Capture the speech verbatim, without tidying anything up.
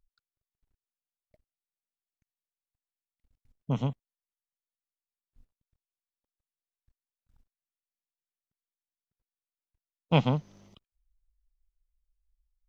Mmh. Mmh.